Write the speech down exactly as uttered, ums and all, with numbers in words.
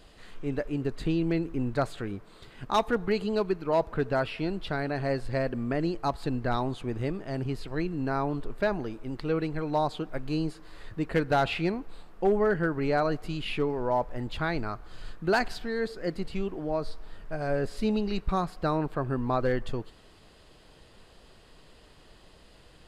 in the entertainment industry. After breaking up with Rob Kardashian, China has had many ups and downs with him and his renowned family, including her lawsuit against the Kardashian over her reality show Rob and China. Black Spears' attitude was uh, seemingly passed down from her mother to